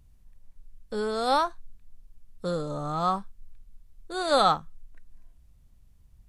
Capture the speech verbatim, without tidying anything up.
鹅，鹅，鹅。